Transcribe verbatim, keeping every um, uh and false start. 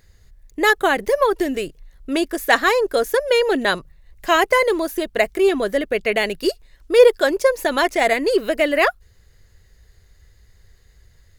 నాకు అర్థమవుతుంది! మీకు సహాయం కోసం మేమున్నాం. ఖాతాను మూసే ప్రక్రియ మొదలుపెట్టడానికి మీరు కొంచెం సమాచారాన్ని ఇవ్వగలరా?